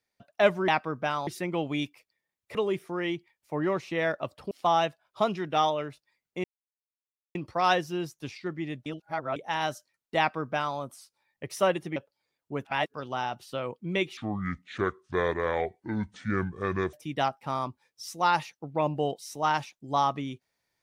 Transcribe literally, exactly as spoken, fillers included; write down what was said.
every Dapper balance every single week, totally free for your share of twenty-five hundred dollars in, in prizes distributed as Dapper Balance. Excited to be with Dapper Labs, so make sure you check that out. O T M N F T dot com slash rumble slash lobby.